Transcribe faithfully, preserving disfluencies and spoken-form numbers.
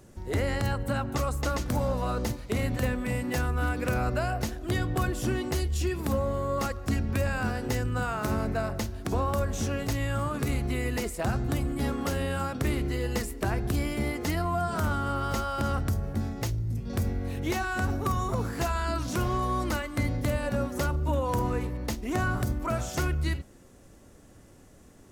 Это просто повод и для меня награда. Мне больше ничего от тебя не надо. Больше не увиделись, отныне мы обиделись. Такие дела. Я ухожу на неделю в запой. Я прошу тебя.